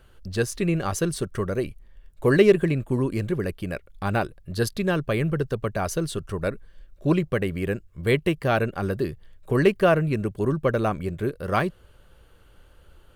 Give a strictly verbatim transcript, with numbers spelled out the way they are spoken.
ஜஸ்டினின் அசல் சொற்றொடரை கொள்ளையர்களின் குழு என்று விளக்கினர், ஆனால் ஜஸ்டினால் பயன்படுத்தப்பட்ட அசல் சொற்றொடர் கூலிப்படை வீரன், வேட்டைக்காரன் அல்லது கொள்ளைக்காரன் என்று பொருள்படலாம் என்று ராய்.